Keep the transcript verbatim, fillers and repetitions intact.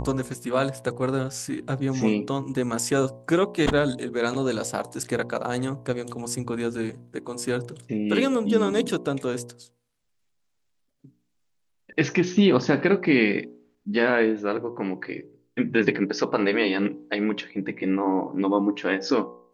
montón de festivales, ¿te acuerdas? Sí, había un Sí, montón, demasiados. Creo que era el, el verano de las artes, que era cada año, que habían como cinco días de, de conciertos. Pero ya sí, no, ya no han y hecho tanto estos. es que sí, o sea, creo que ya es algo como que desde que empezó pandemia ya n- hay mucha gente que no, no va mucho a eso.